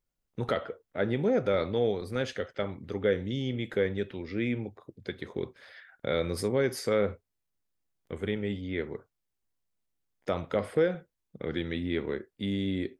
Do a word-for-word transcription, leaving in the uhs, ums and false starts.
Ну как, аниме, да, но знаешь, как там другая мимика, нет ужимок, вот этих вот. Э, называется «Время Евы». Там кафе «Время Евы», и